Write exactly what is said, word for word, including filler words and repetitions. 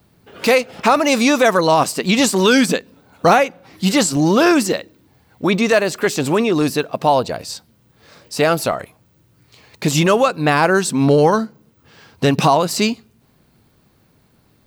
Okay? How many of you have ever lost it? You just lose it, right? You just lose it. We do that as Christians. When you lose it, apologize. Say, I'm sorry. Because you know what matters more than policy?